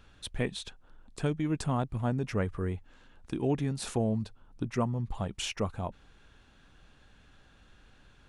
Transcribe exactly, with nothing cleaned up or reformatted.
was pitched, Toby retired behind the drapery, the audience formed, the drum and pipes struck up.